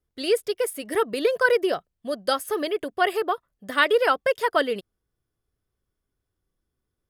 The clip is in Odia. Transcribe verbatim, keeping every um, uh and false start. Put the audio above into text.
ପ୍ଲିଜ୍ ଟିକେ ଶୀଘ୍ର ବିଲିଂ କରିଦିଅ! ମୁଁ ଦଶ ମିନିଟ୍ ଉପରେ ହେବ ଧାଡ଼ିରେ ଅପେକ୍ଷା କଲିଣି ।